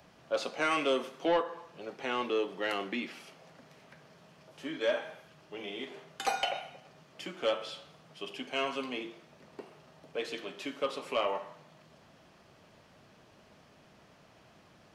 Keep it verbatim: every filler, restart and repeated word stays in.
That's a pound of pork and a pound of ground beef. To that, we need two cups, so it's two pounds of meat, basically two cups of flour,